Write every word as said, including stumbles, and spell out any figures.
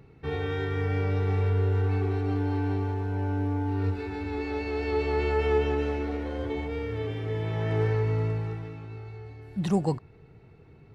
Drugog